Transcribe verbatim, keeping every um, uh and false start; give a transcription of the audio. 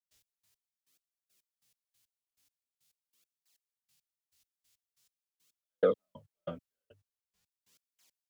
أيوه، فاهمك.